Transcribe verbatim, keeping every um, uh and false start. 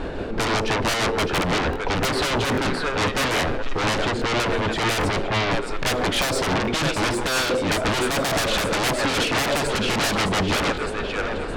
pe o centrală Cocernene. Complexul energetic Roștenia, în acest moment funcționează cu practic șase luni, este, dacă nu fac așa, maximă și această perioadă de genere.